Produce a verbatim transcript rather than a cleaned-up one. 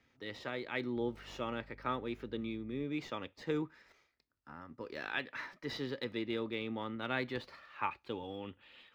this. I, I love Sonic. I can't wait for the new movie, Sonic two. Um, but yeah, I, this is a video game one that I just had to own.